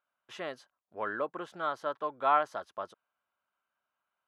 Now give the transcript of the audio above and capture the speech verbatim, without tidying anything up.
तशेंच व्हडलो प्रस्न आसा तो गाळ सांचपाचो.